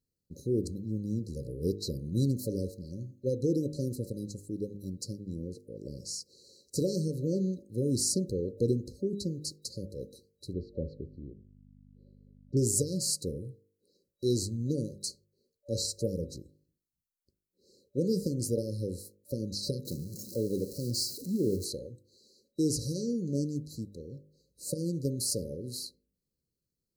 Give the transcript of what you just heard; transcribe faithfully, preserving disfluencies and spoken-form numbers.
encouragement you need to live a rich and meaningful life now while building a plan for financial freedom in ten years or less. Today I have one very simple but important topic to discuss with you. Disaster is not a strategy. One of the things that I have found shocking over the past year or so is how many people find themselves